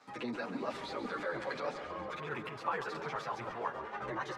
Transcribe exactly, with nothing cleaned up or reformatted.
The games that we love, so they're very important to us. The community inspires us to push ourselves even more. They're not just